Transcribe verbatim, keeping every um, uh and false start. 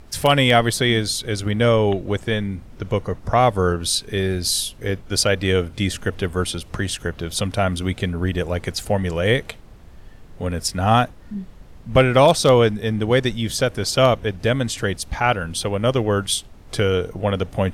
It's funny, obviously, as as we know within the book of Proverbs, is it this idea of descriptive versus prescriptive. Sometimes we can read it like it's formulaic when it's not. Mm. But it also, in, in the way that you've set this up, it demonstrates patterns. So in other words, to one of the points